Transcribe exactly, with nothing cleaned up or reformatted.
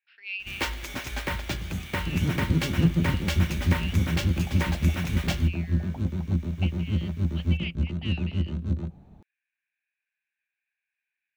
created.